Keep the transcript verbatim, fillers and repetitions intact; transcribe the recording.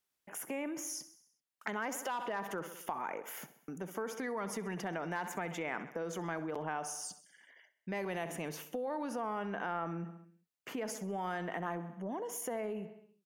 X games. And I stopped after five. The first three were on Super Nintendo, and that's my jam. Those were my wheelhouse Mega Man X games. Four was on um, P S one, and I want to say